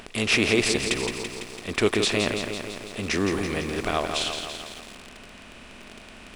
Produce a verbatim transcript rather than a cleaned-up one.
And she hastened to him, and took his hand, and drew him into the palace.